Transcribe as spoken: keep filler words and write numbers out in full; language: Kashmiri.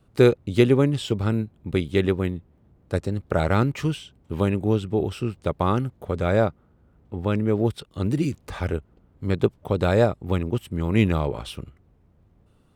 تہٕ ییٚلہِ وۅنۍ صُبحن بہٕ ییلہِ وۅنۍ تتٮ۪ن پراران چھُس وۅنۍ گوس بہٕ اوسُس دپان خدایا وۅنۍ مے ؤژھ ٲندری تھرٕ مے دوپ خدایا وۅنۍ گوژھ میونُے ناو آسُن۔